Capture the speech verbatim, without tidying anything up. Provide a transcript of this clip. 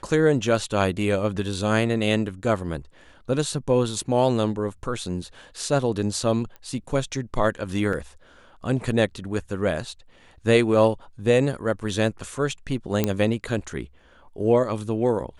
clear and just idea of the design and end of government, let us suppose a small number of persons settled in some sequestered part of the earth, unconnected with the rest. They will then represent the first peopling of any country or of the world.